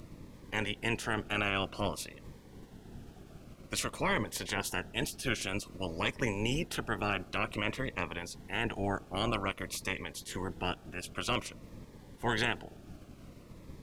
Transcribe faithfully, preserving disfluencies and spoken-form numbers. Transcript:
and the interim N I L policy. This requirement suggests that institutions will likely need to provide documentary evidence and or on-the-record statements to rebut this presumption. For example,